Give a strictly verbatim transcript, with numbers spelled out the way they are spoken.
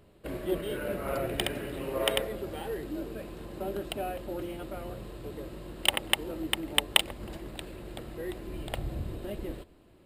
You need the battery. Thunder Sky, forty amp hour. Okay. seventy-two volts. Very clean. Thank you.